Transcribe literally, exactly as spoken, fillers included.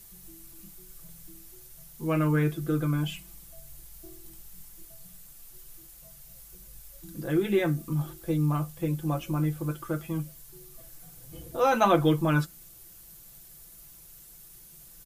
run away to Gilgamesh. And I really am paying paying too much money for that crap here. Oh, another gold mine is